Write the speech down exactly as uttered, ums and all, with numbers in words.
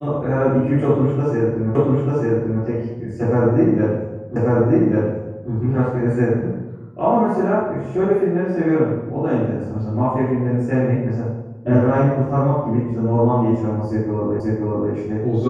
herhalde iki üç oturuşta seyrettim. Oturuşta seyrettim. Yani tek seferde değil de seferde değil de Hı hı. birkaç kere seyrettim. Ama mesela şöyle filmleri seviyorum. O da enteresan. Mesela mafya filmlerini sevmeyip mesela Hı hı. Errani Kurtarmak gibi işte Normandiya çıkarması yapıyorlar da yapıyorlar da işte. O